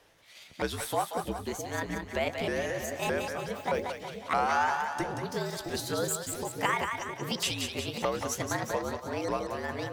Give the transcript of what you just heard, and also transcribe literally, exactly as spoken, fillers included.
Mas o foco do Disciplinado Impact é Ah, tem muitas pessoas que focaram o Vitinho, que a gente falou essa semana falando com ele,